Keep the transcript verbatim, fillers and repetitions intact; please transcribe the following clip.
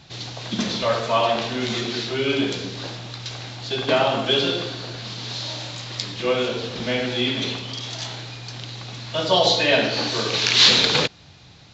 You can start filing through and get your food and sit down and visit. Enjoy the remainder of the evening. Let's all stand for